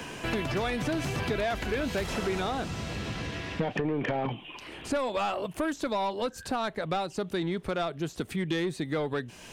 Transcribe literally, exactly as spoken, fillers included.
Who joins us? Good afternoon. Thanks for being on. Good afternoon, Kyle. So, uh, first of all, let's talk about something you put out just a few days ago